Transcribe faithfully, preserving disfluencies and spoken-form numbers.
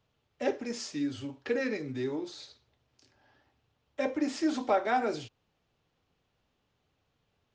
É preciso crer em Deus, é preciso pagar as